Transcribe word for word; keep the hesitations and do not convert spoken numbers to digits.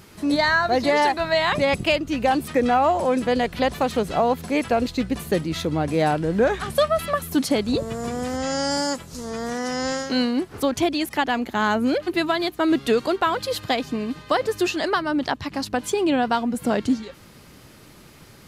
Ja, habe ich der, schon gemerkt. Der kennt die ganz genau und wenn der Klettverschluss aufgeht, dann stibitzt er die schon mal gerne, ne? Ach so, was machst du, Teddy? Mhm. So, Teddy ist gerade am Grasen und wir wollen jetzt mal mit Dirk und Bounty sprechen. Wolltest du schon immer mal mit Alpakas spazieren gehen oder warum bist du heute hier?